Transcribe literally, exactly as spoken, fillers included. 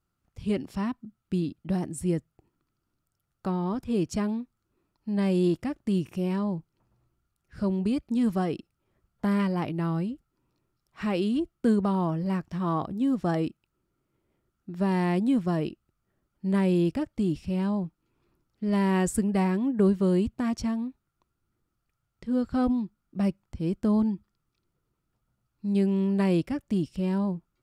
thiện pháp bị đoạn diệt. Có thể chăng? Này các tỳ kheo, không biết như vậy, ta lại nói, hãy từ bỏ lạc thọ như vậy. Và như vậy, này các tỳ kheo, là xứng đáng đối với ta chăng? Thưa không, bạch Thế Tôn. Nhưng này các tỳ kheo,